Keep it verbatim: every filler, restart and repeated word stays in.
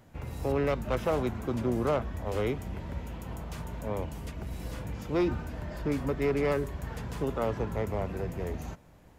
Collab pa siya with Kundura. Okay. Oh. Suede. Suede material. two thousand five hundred guys.